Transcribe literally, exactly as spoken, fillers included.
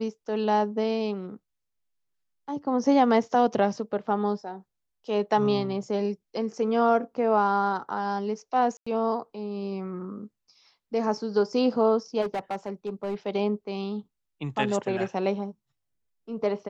visto la de, ay, ¿cómo se llama esta otra súper famosa? Que también Mm, es el, el señor que va al espacio, em, deja a sus dos hijos y allá pasa el tiempo diferente. Cuando Interestelar. regresa la hija, Interestelar.